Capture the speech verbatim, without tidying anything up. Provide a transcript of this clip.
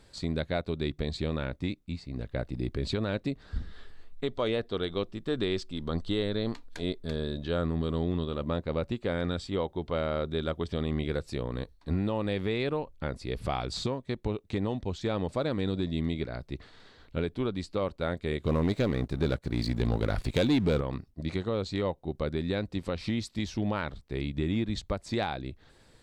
sindacato dei pensionati, i sindacati dei pensionati, e poi Ettore Gotti Tedeschi, banchiere e eh, già numero uno della Banca Vaticana, si occupa della questione immigrazione. Non è vero, anzi è falso, che, po- che non possiamo fare a meno degli immigrati. La lettura distorta anche economicamente della crisi demografica. Libero, di che cosa si occupa? Degli antifascisti su Marte, i deliri spaziali.